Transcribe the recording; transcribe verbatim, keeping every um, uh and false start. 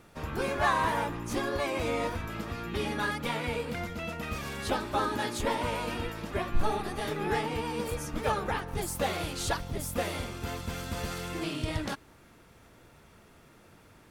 We ride to live, me and my gang. Jump on that train, grab hold of them reins. We gon' rock this thing, shock this thing. Me and my